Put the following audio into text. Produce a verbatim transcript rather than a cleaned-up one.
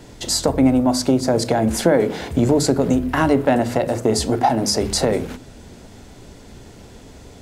just stopping any mosquitoes going through. You've also got the added benefit of this repellency too.